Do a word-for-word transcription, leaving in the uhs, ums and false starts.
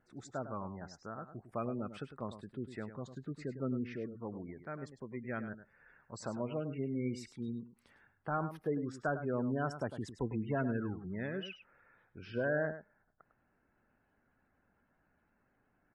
Ustawa o miastach, uchwalona przed Konstytucją. Konstytucja do niej się odwołuje. Tam jest powiedziane o samorządzie miejskim. Tam w tej ustawie o miastach jest powiedziane również, że